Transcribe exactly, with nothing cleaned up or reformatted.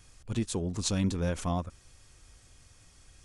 but it's all the same to their father.